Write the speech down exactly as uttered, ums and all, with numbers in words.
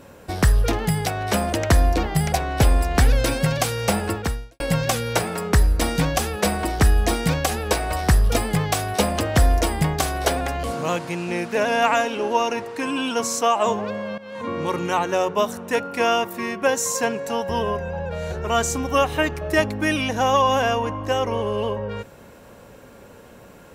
راق النداع الورد كل الصعوب، مرنا على بختك كافي بس انتظر، رسم ضحكتك بالهوى والدروب.